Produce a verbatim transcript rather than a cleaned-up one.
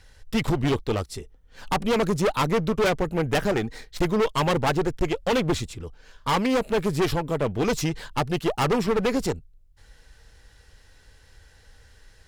কি খুব বিরক্ত লাগছে! আপনি আমাকে যে আগের দুটো অ্যাপার্টমেন্ট দেখালেন সেগুলো আমার বাজেটের থেকে অনেক বেশি ছিল। আমি আপনাকে যে সংখ্যাটা বলেছি আপনি কি আদৌ সেটা দেখেছেন?